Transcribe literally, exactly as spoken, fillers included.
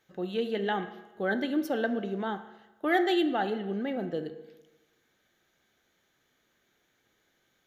பொய்யை எல்லாம் குழந்தையும் சொல்ல முடியுமா? குழந்தையின் வாயில் உண்மை வந்தது.